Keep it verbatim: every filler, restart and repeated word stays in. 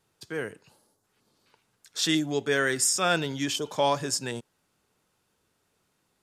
Spirit. She will bear a son, and you shall call his name